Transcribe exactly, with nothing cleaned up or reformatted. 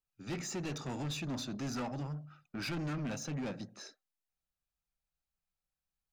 Vexé d'être reçu dans ce désordre, le jeune homme la salua vite.